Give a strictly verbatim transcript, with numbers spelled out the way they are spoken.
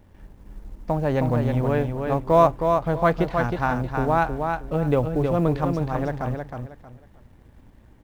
ต้องใจเย็นกว่านี้เว้ยแล้วก็ค่อยๆคิดหาทางกูว่าเออเดี๋ยวกูช่วยมึงทำมึงทำให้ละกัน